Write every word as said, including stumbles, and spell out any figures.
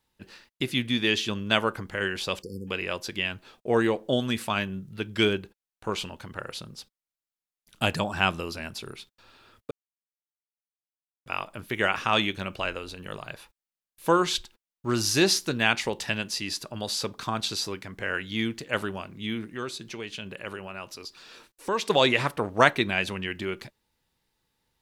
if you do this, you'll never compare yourself to anybody else again, or you'll only find the good personal comparisons. I don't have those answers. But about and figure out how you can apply those in your life. First, resist the natural tendencies to almost subconsciously compare you to everyone, you your situation to everyone else's. First of all, you have to recognize when you're doing